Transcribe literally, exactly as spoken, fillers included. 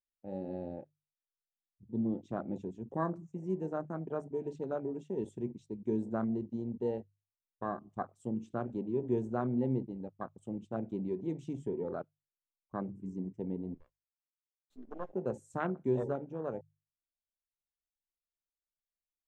Ee, Bunu şey yapmaya çalışıyor. Kuantum fiziği de zaten biraz böyle şeylerle uğraşıyor ya. Sürekli işte gözlemlediğinde fa- farklı sonuçlar geliyor. Gözlemlemediğinde farklı sonuçlar geliyor diye bir şey söylüyorlar. Kuantum fiziğinin temelinde. Şimdi bu noktada sen Evet. gözlemci olarak